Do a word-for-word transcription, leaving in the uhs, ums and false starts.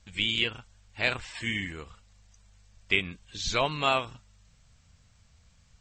wir herfür den Sommer